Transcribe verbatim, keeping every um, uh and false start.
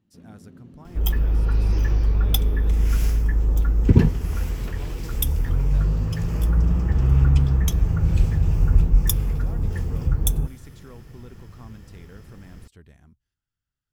as a compliance test. twenty-six-year-old political commentator from Amsterdam